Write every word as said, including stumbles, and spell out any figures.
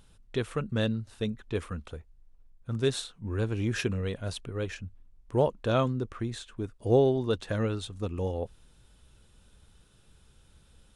Different men think differently, and this revolutionary aspiration brought down the priest with all the terrors of the law.